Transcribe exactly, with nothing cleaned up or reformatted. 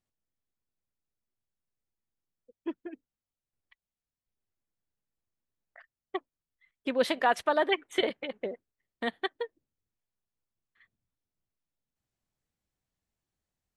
কি বসে গাছপালা দেখছে?